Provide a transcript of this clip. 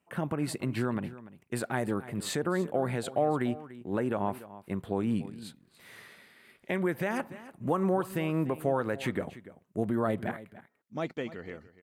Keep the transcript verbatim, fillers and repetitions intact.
companies in Germany is either considering or has already laid off employees. And with that, one more thing before I let you go. We'll be right back. Mike Baker here.